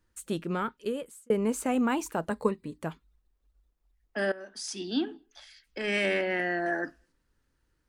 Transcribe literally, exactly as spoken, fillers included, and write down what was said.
stigma e se ne sei mai stata colpita. Uh, sì, eh,